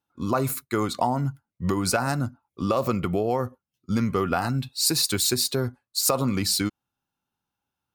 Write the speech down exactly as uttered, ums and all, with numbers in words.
Life Goes On, Roseanne, Love and War, Limbo Land, Sister Sister, Suddenly Sue.